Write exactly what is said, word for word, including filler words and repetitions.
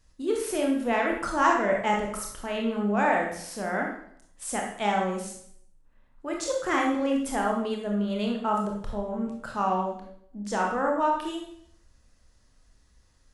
You seem very clever at explaining words, sir, said Alice. Would you kindly tell me the meaning of the poem called Jabberwocky?